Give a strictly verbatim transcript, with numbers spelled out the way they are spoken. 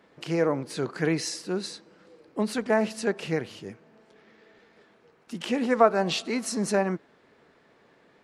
Bekehrung zu Christus und zugleich zur Kirche. Die Kirche war dann stets in seinem